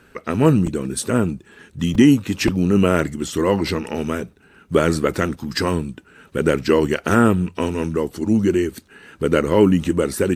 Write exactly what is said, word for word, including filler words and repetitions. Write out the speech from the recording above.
و امان می‌دانستند دیده‌ای که چگونه مرگ به سراغشان آمد و از وطن کوچاند و در جای امن آنان را فرو گرفت و در حالی که بر سر